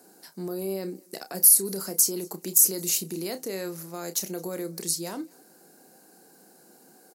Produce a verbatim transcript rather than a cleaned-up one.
Мы отсюда хотели купить следующие билеты в Черногорию к друзьям.